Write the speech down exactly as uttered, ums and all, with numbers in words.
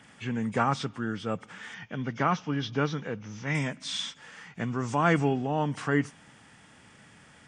and gossip rears up, and the gospel just doesn't advance, and revival long prayed for